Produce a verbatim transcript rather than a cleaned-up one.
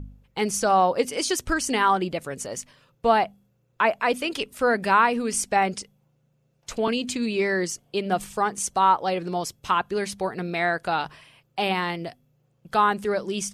And so it's it's just personality differences. But I, I think it, for a guy who has spent twenty-two years in the front spotlight of the most popular sport in America and gone through at least